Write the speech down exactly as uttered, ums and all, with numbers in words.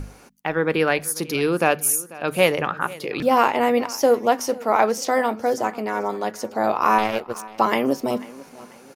everybody likes to do, that's okay. They don't have to. Yeah, and I mean, so Lexapro, I was started on Prozac and now I'm on Lexapro. I was fine with my